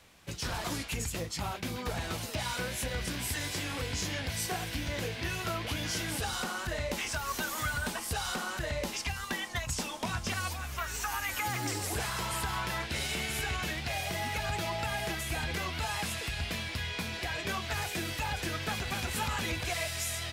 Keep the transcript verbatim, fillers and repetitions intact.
Quick as hedgehog around. Got ourselves a situation, stuck in a new location. Sonic, he's on the run. Sonic, he's coming next, so watch out for Sonic X. Sonic, Sonic, gotta go fast, gotta go fast, gotta go faster, faster, faster, faster, Sonic X.